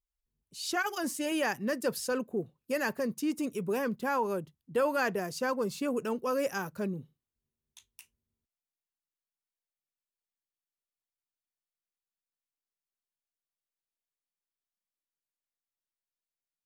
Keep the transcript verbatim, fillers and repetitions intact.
Shagon siyayya na Jabsalko yana kan titin Ibrahim Taye Road, daura da shagon Shehu Ɗanƙwarai a Kano.